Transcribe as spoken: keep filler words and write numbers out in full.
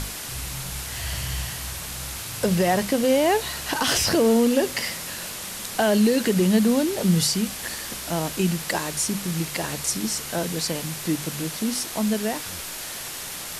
Werken weer, als gewoonlijk. Uh, leuke dingen doen, muziek, uh, educatie, publicaties. Uh, er zijn peuterbusjes onderweg.